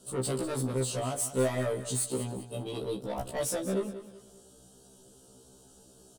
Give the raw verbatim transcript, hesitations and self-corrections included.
for taking those middle shots, they are just getting immediately blocked by somebody.